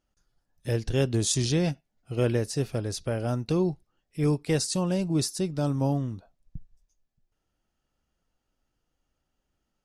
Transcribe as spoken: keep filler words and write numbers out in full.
Elle traite de sujets relatifs à l'espéranto et aux questions linguistiques dans le monde.